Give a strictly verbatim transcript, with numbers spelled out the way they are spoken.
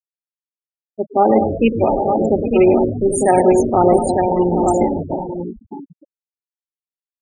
The college people also play on two service college running buses.